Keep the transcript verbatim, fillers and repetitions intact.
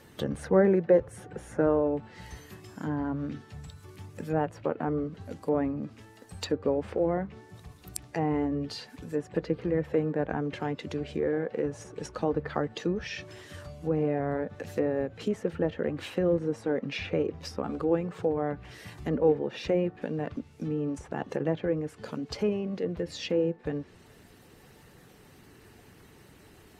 and swirly bits, so um, that's what I'm going to go for. And this particular thing that I'm trying to do here is, is called a cartouche, where the piece of lettering fills a certain shape. So I'm going for an oval shape, and that means that the lettering is contained in this shape. And